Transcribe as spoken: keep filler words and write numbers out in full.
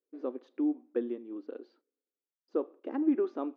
of its two billion users. So can we do something